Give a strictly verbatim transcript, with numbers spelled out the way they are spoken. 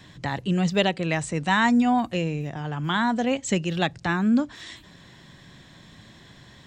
Y no es verdad que le hace daño eh, a la madre seguir lactando.